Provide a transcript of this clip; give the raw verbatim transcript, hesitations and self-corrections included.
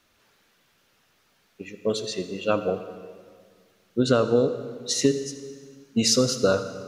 Et je pense que c'est déjà bon. Nous avons cette licence-là